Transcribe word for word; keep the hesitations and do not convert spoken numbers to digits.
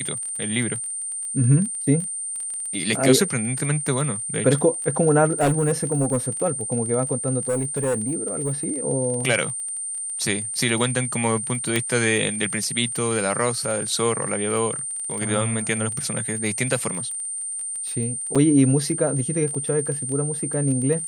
el libro. Uh-huh, sí. Y les quedó Ay, sorprendentemente bueno, de pero es, hecho. co- es como un ál- álbum ese como conceptual, pues como que van contando toda la historia del libro, algo así, o... Claro, sí, sí, lo cuentan como punto de vista de- del Principito, de la Rosa, del Zorro, el Aviador, como que te van metiendo a los Ah, personajes de distintas formas. sí. Oye, y música, dijiste que escuchabas casi pura música en inglés.